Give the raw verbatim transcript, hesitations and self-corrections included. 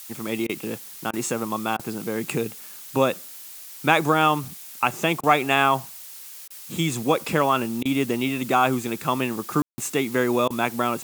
from eighty-eight to ninety-seven. My math isn't very good. But Mack Brown, I think right now, he's what Carolina needed. They needed a guy who's going to come in and recruit State very well. Mack Brown has